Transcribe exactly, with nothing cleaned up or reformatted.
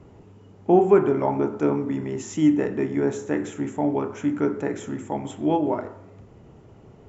Over the longer term we may see that the U S tax reform will trigger tax reforms worldwide